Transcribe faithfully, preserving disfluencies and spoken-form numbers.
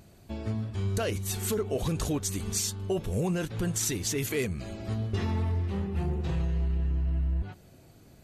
Tyd vir oggendgodsdiens op honderd punt ses F M.